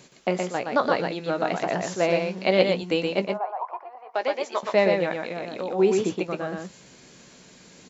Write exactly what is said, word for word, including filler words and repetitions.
as like not like meme, but it's like a slang and then an in thing, and, and but then it's not fair when you're, you're, you're always hating on us.